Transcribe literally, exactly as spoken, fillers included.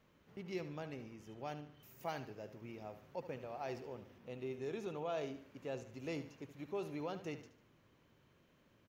P D M money is one fund that we have opened our eyes on. And the reason why it has delayed, it's because we wanted